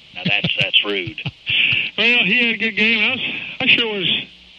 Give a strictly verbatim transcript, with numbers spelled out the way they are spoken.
Now that's that's rude. Well, he had a good game. I was, I sure was